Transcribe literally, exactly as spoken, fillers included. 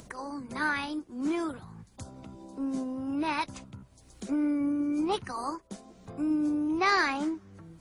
nickel nine noodle. Net nickel nine